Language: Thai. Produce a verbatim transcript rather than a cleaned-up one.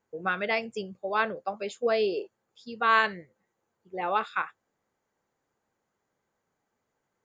หนูมาไม่ได้จริงๆเพราะว่าหนูต้องไปช่วยที่บ้านอีกแล้วอะค่ะ